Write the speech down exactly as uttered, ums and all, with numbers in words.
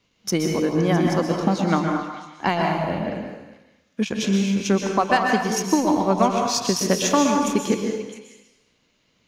C'est pour devenir une sorte de transhumain. Euh, je ne crois pas à ces discours. En revanche, ce que ça change, c'est que